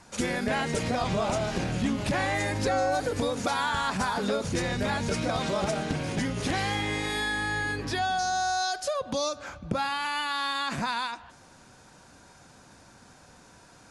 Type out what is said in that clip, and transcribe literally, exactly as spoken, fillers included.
Looking at the cover, you can't judge a book by looking at the cover. You can't judge a book by